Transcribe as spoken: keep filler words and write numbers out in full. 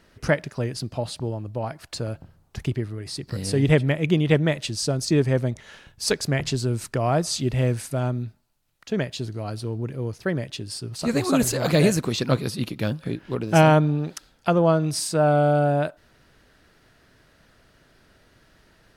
Practically, it's impossible on the bike to to keep everybody separate. Yeah. So you'd have, again, you'd have matches. So instead of having six matches of guys, you'd have um, two matches of guys or or three matches. Or something, you think we're going to say, like okay, that. Here's a question. Okay, so you keep going. Who, what are the um, other ones? Uh,